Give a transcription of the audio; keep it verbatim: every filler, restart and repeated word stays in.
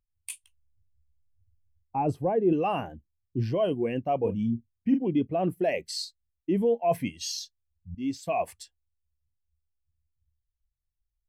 As Friday land, joy go enter body. People dey plan flex. Even office dey soft.